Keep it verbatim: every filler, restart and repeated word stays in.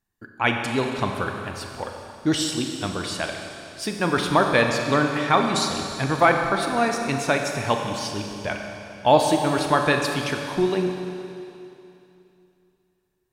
Ideal comfort and support. Your Sleep Number setting. Sleep Number smart beds learn how you sleep and provide personalized insights to help you sleep better. All Sleep Number smart beds feature cooling